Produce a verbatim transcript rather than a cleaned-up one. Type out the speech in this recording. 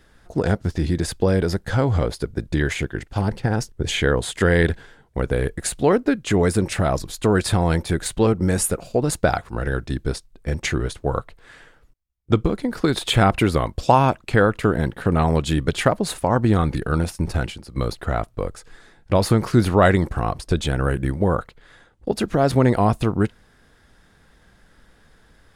Cool empathy he displayed as a co-host of the Dear Sugars podcast with Cheryl Strayed, where they explored the joys and trials of storytelling to explode myths that hold us back from writing our deepest and truest work. The book includes chapters on plot, character, and chronology, but travels far beyond the earnest intentions of most craft books. It also includes writing prompts to generate new work. Pulitzer Prize-winning author Rich